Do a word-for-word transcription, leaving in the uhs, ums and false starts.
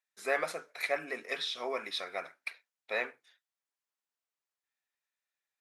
إزاي مثلًا تخلّي القرش هو اللي يشغّلك، فاهم؟